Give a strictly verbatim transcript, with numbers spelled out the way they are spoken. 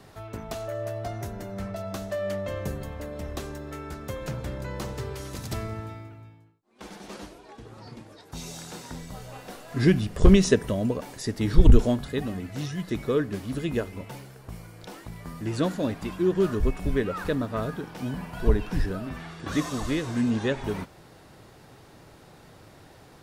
Jeudi premier septembre, c'était jour de rentrée dans les dix-huit écoles de Livry-Gargan. Les enfants étaient heureux de retrouver leurs camarades ou, pour les plus jeunes, de découvrir l'univers de l'école.